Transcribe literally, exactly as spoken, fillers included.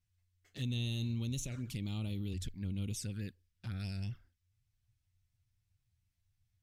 And then when this album came out, I really took no notice of it. Uh,